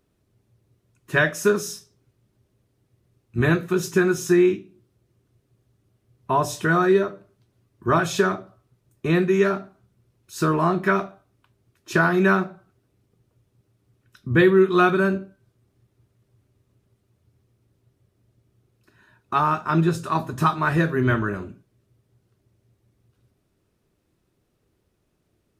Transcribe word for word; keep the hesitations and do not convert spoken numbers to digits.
Texas, Memphis, Tennessee, Australia, Russia, India, Sri Lanka, China, Beirut, Lebanon. Uh, I'm just off the top of my head remembering them.